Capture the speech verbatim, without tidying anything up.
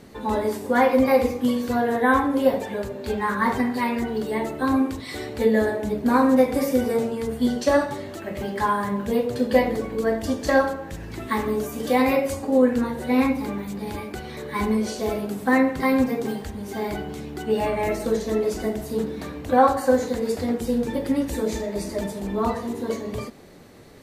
All is quiet and there is peace all around. We have looked in our hearts and finally we have found to learn with mom that this is a new feature. But we can't wait to get it to a teacher. I miss the cat at school, my friends and my dad. I miss sharing fun times that make me sad. We have had social distancing talks, social distancing picnics, social distancing walks and social distancing